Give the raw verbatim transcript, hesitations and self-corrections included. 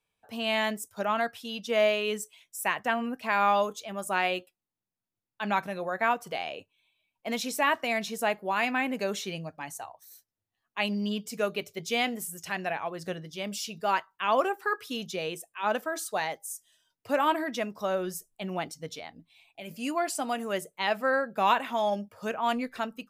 pants, put on our P Js, sat down on the couch and was like, I'm not going to go work out today. And then she sat there and she's like, why am I negotiating with myself? I need to go get to the gym. This is the time that I always go to the gym. She got out of her P Js, out of her sweats, put on her gym clothes and went to the gym. And if you are someone who has ever got home, put on your comfy